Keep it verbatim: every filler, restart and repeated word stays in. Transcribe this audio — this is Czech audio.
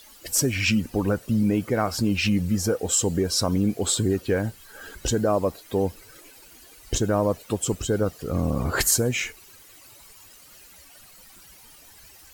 Chceš žít podle té nejkrásnější vize o sobě samým, o světě, předávat to, předávat to, co předat uh, chceš?